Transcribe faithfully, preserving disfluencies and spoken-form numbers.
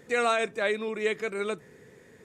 ஏழாயிரத்தி ஐநூறு ஏக்கர் நில